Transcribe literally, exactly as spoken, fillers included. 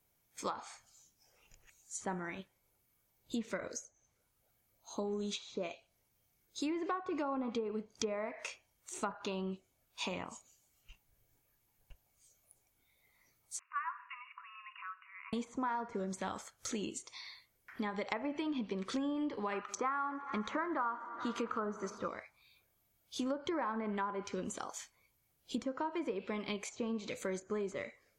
Fluff. Summary. He froze. Holy shit. He was about to go on a date with Derek fucking Hale. He smiled to himself, pleased. Now that everything had been cleaned, wiped down, and turned off, he could close the store. He looked around and nodded to himself. He took off his apron and exchanged it for his blazer,